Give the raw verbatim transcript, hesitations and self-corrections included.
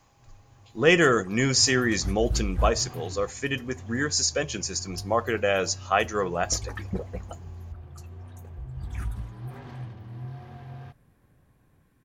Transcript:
Later new series Moulton bicycles are fitted with rear suspension systems marketed as Hydrolastic.